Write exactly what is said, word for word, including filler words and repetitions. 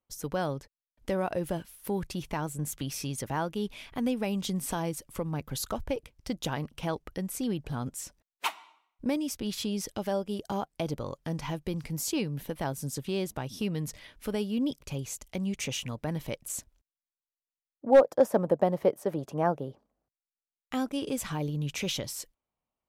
the world. There are over forty thousand species of algae, and they range in size from microscopic to giant kelp and seaweed plants. Many species of algae are edible and have been consumed for thousands of years by humans for their unique taste and nutritional benefits. What are some of the benefits of eating algae? Algae is highly nutritious.